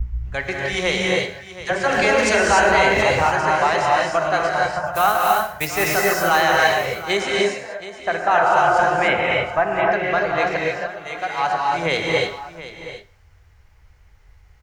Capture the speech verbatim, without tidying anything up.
गठित की है। दरअसल केंद्र सरकार ने अठारह से बाईस नवंबर तक का विशेष सत्र बुलाया है। इस सरकार संसद में वन नेशन वन इलेक्शन लेकर आ सकती है।